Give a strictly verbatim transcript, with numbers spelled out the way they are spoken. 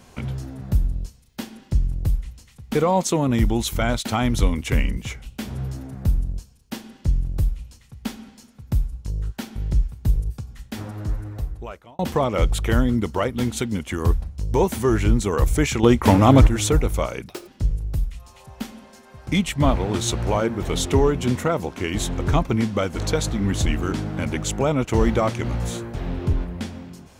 It also enables fast time zone change. Like all products carrying the Breitling signature, both versions are officially chronometer certified. Each model is supplied with a storage and travel case accompanied by the testing receiver and explanatory documents.